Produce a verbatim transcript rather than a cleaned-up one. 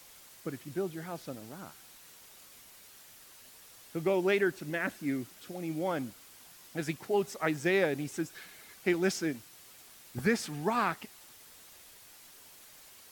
But if you build your house on a rock. He'll go later to Matthew twenty-one as he quotes Isaiah, and he says, hey, listen, this rock